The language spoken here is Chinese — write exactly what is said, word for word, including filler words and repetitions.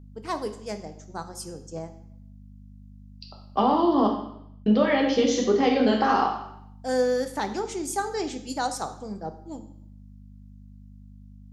不太会出现在厨房和洗手间。哦，很多人平时不太用得到。呃，反正是相对是比较小众的，不